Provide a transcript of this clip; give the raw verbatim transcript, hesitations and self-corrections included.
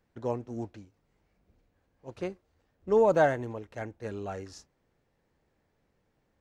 gone to Ooty. Okay? No other animal can tell lies.